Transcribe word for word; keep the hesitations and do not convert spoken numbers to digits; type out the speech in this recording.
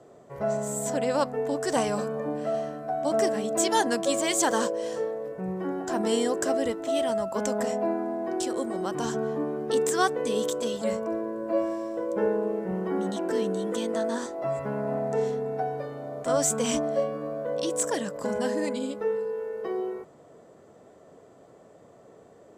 それは僕だよ。僕が一番の犠牲者だ。仮面をかぶるピエロのごとく、今日もまた偽って生きている。醜い人間だな。どうして、いつからこんな風に。